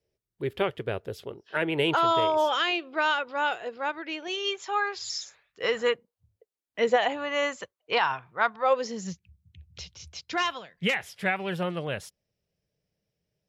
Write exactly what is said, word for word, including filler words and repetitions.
We've talked about this one. I mean, Ancient oh, Days. Oh, I Rob, Rob, Robert E. Lee's horse. Is it? Is that who it is? Yeah, Robert Rob is his t- t- t- Traveler. Yes, Traveler's on the list.